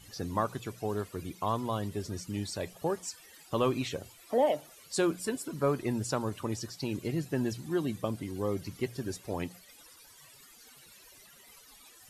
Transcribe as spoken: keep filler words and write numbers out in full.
and markets reporter for the online business news site Quartz. Hello, Isha. Hello. So since the vote in the summer of twenty sixteen, it has been this really bumpy road to get to this point.